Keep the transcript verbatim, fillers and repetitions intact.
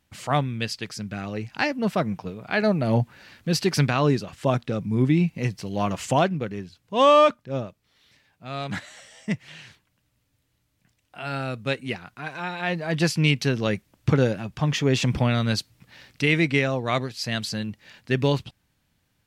from Mystics and Bally. I have no fucking clue. I don't know. Mystics and Bally is a fucked up movie. It's a lot of fun, but it's fucked up. Um, uh, but yeah, I, I, I just need to like put a, a punctuation point on this. David Gale, Robert Sampson, they both